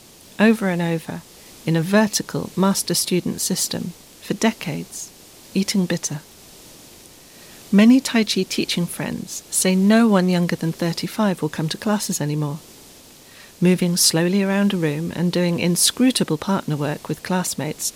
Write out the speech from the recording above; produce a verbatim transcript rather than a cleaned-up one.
over and over, in a vertical master-student system, for decades, eating bitter. Many Tai Chi teaching friends say no one younger than thirty-five will come to classes anymore. Moving slowly around a room and doing inscrutable partner work with classmates